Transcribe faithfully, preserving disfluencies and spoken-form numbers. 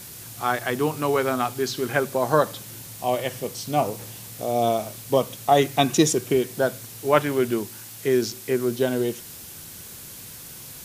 I, I don't know whether or not this will help or hurt our efforts now, uh, but I anticipate that what it will do is it will generate